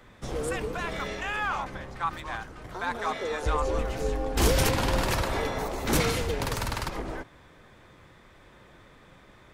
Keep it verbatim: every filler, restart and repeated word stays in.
Send backup now! Copy that. Backup is on route.